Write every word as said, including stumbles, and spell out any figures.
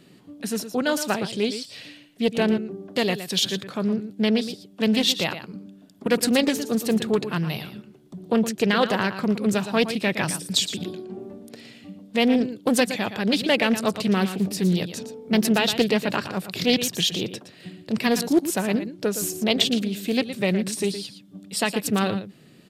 Es ist unausweichlich, wird dann der letzte Schritt kommen, nämlich wenn wir sterben oder zumindest uns dem Tod annähern. Und genau da kommt unser heutiger Gast ins Spiel. Wenn unser Körper nicht mehr ganz optimal funktioniert, wenn zum Beispiel der Verdacht auf Krebs besteht, dann kann es gut sein, dass Menschen wie Philipp Wendt sich, ich sage jetzt mal,